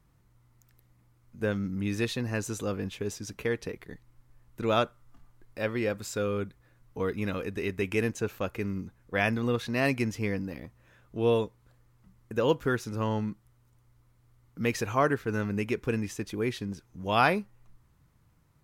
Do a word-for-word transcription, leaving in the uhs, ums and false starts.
the musician has this love interest who's a caretaker. Throughout every episode, or, you know, it, it, they get into fucking random little shenanigans here and there. Well, the old person's home makes it harder for them, and they get put in these situations. Why?